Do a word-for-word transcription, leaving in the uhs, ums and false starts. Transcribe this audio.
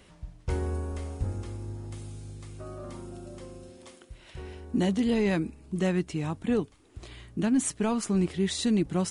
Nedelja je deveti april. Danas pravoslavni hrišćani